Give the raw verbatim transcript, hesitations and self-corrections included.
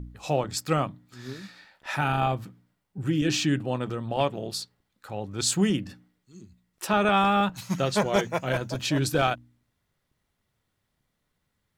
Hagström, mm-hmm. have reissued one of their models called the Swede. Mm. Ta-da! That's why I had to choose that.